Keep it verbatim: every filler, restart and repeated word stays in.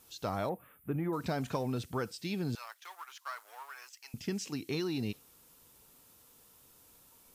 style. The New York Times columnist Bret Stephens in October described Warren as intensely alienating